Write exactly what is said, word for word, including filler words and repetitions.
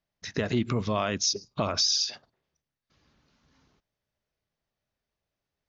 that he provides us.